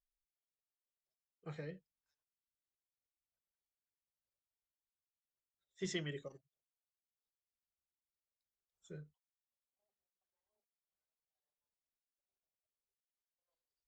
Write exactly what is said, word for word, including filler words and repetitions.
Ok. Sì, sì, mi ricordo. Sì.